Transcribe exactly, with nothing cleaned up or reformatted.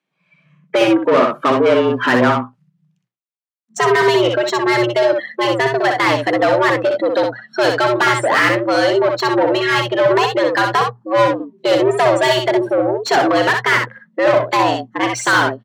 Tên của phóng viên Hà Nho. Trong năm hai nghìn không trăm hai mươi tư, ngành giao thông vận tải phấn đấu hoàn thiện thủ tục khởi công ba dự án với một trăm bốn mươi hai ki lô mét đường cao tốc gồm tuyến Dầu Giây Tân Phú, Chợ Mới Bắc Cạn, Lộ Tẻ, Rạch Sỏi,